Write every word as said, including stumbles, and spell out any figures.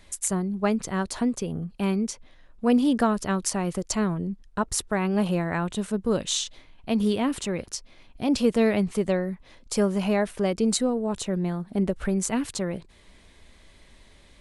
son went out hunting, and, when he got outside the town, up sprang a hare out of a bush, and he after it, and hither and thither, till the hare fled into a water-mill, and the prince after it.